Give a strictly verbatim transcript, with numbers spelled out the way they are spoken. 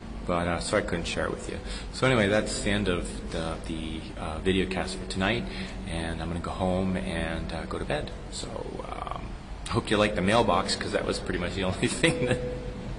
But uh, so I couldn't share it with you. So anyway, that's the end of the, the uh, video cast for tonight, and I'm going to go home and uh, go to bed. So um, hope you like the mailbox, because that was pretty much the only thing that